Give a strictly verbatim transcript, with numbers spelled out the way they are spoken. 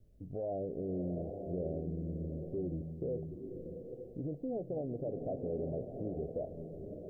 y is um, thirty-six. You can see how someone without a calculator might screw this up.